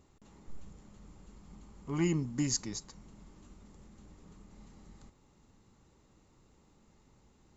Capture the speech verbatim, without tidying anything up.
Limp Bizkit